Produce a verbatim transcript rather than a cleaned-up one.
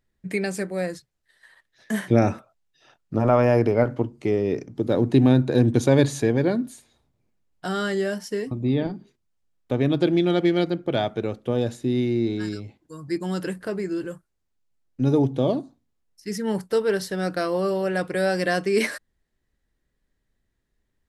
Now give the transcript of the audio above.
Argentina se puede eso. Claro, no la voy a agregar porque puta, últimamente empecé a ver Severance Ah, ya sé. un día. Todavía no termino la primera temporada, pero estoy Ah, así. tampoco. Vi como tres capítulos. ¿No te gustó? Sí, sí me gustó, pero se me acabó la prueba gratis.